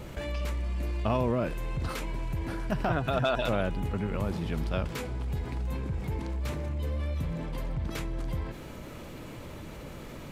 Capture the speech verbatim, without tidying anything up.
Oh, right. Sorry, I didn't, I didn't realise you jumped out.